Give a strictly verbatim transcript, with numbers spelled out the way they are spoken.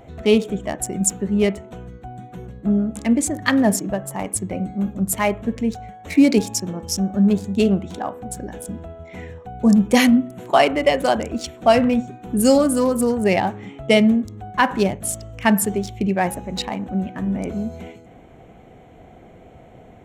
richtig dazu inspiriert, ein bisschen anders über Zeit zu denken und Zeit wirklich für dich zu nutzen und nicht gegen dich laufen zu lassen. Und dann, Freunde der Sonne, ich freue mich so, so, so sehr, denn ab jetzt kannst du dich für die Rise Up and Shine Uni anmelden.